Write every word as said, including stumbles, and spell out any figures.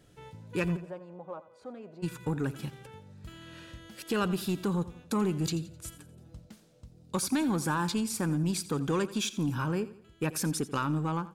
Jak bych za ní mohla co nejdřív odletět. Chtěla bych jí toho tolik říct. osmého září jsem místo do letištní haly, jak jsem si plánovala,